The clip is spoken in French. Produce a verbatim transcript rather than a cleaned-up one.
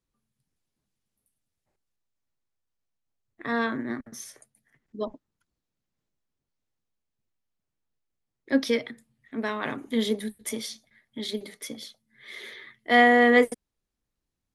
Ah mince. Bon, ok. Bah voilà, j'ai douté. J'ai douté. Euh,